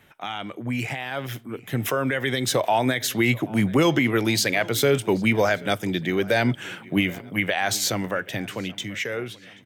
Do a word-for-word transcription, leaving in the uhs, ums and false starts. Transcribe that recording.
Um, we have confirmed everything, so all next week we will be releasing episodes, but we will have nothing to do with them. We've we've asked some of our ten twenty-two shows